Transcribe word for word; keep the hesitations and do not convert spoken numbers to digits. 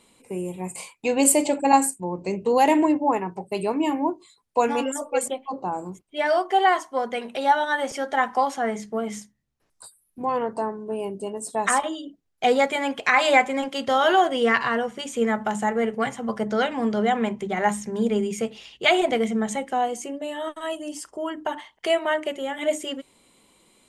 Perras. Yo hubiese hecho que las voten. Tú eres muy buena porque yo, mi amor, por mí No, las no, hubiese porque votado. si hago que las voten, ellas van a decir otra cosa después. Bueno, también tienes razón. Ay, ellas tienen que, ay, ellas tienen que ir todos los días a la oficina a pasar vergüenza, porque todo el mundo obviamente ya las mira y dice, y hay gente que se me acerca a decirme, ay, disculpa, qué mal que te hayan recibido.